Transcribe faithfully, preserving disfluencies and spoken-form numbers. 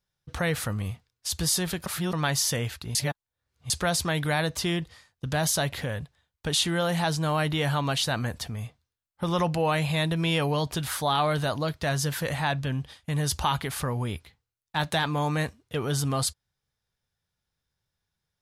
Pray for me, specifically for my safety. I expressed my gratitude the best I could, but she really has no idea how much that meant to me. Her little boy handed me a wilted flower that looked as if it had been in his pocket for a week. At that moment, it was the most